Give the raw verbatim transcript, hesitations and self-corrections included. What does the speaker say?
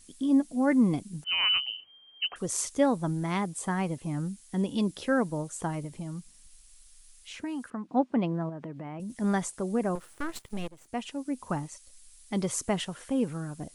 The inordinate was still the mad side of him, and the incurable side of him shrank from opening the leather bag unless the widow first made a special request and a special favor of it.